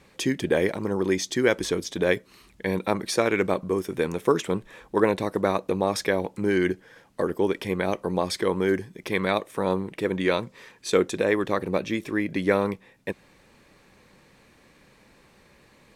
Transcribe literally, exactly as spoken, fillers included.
two today. I'm going to release two episodes today, and I'm excited about both of them. The first one, we're going to talk about the Moscow Mood article that came out, or Moscow Mood that came out from Kevin DeYoung. So today we're talking about G three, DeYoung, and